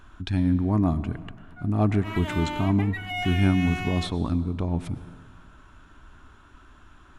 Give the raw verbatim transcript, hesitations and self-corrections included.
contained one object, an object which was common to him with Russell and Godolphin.